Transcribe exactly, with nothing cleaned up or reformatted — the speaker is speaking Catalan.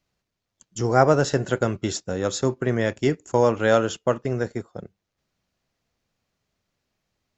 Jugava de centrecampista i el seu primer equip fou el Real Sporting de Gijón.